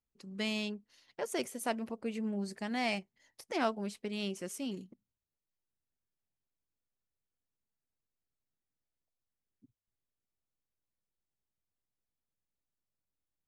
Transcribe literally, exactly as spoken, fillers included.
Muito bem. Eu sei que você sabe um pouco de música, né? Tu tem alguma experiência assim?